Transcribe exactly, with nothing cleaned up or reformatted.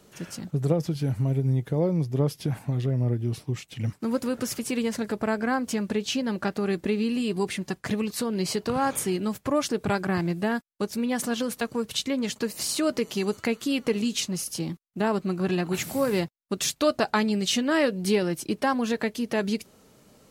Здравствуйте. Здравствуйте, Марина Николаевна. Здравствуйте, уважаемые радиослушатели. Ну вот вы посвятили несколько программ тем причинам, которые привели, в общем-то, к революционной ситуации. Но в прошлой программе, да, вот у меня сложилось такое впечатление, что все-таки вот какие-то личности, да, вот мы говорили о Гучкове, вот что-то они начинают делать, и там уже какие-то объективные